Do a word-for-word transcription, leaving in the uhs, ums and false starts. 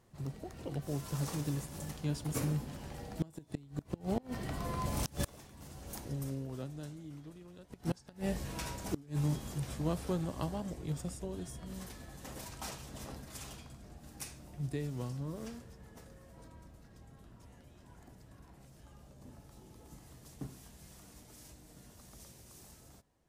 あのホットの方って初めてですね気がしますね。混ぜていくと、おー、だんだんいい緑色になってきましたね。上のふわふわの泡も良さそうですね。では